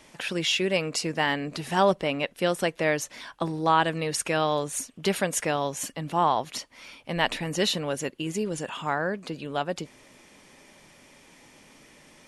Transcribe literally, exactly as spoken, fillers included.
actually shooting to then developing, it feels like there's a lot of new skills, different skills involved in that transition. Was it easy? Was it hard? Did you love it? Did